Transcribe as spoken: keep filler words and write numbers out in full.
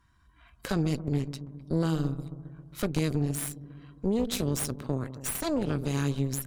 Commitment, love, forgiveness, mutual support, similar values,